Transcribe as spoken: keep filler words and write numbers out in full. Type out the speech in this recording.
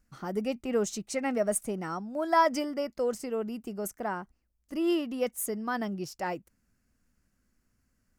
ಹದಗೆಟ್ಟಿರೋ ಶಿಕ್ಷಣ ವ್ಯವಸ್ಥೆನ ಮುಲಾಜಿಲ್ದೇ ತೋರ್ಸಿರೋ ರೀತಿಗೋಸ್ಕರ "three idiots" cinema ನಂಗಿಷ್ಟ ಆಯ್ತು.